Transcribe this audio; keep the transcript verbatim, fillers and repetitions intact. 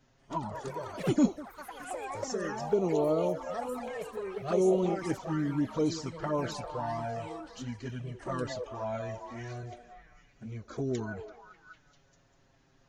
Oh, I forgot. I say it's been a while. Not only if we replace the power supply to get a new power supply and a new cord,